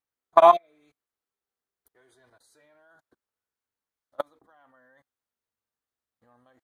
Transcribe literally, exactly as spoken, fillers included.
poly goes in the center of the primary. You want to make